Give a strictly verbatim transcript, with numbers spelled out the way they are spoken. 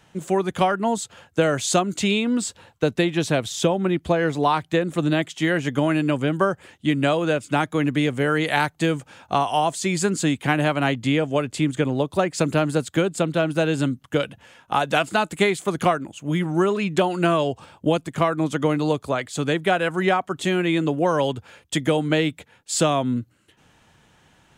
for the Cardinals. There are some teams that they just have so many players locked in for the next year. As you're going in November, you know that's not going to be a very active uh, offseason, so you kind of have an idea of what a team's going to look like. Sometimes that's good, sometimes that isn't good. Uh, that's not the case for the Cardinals. We really don't know what the Cardinals are going to look like, so they've got every opportunity in the world to go make some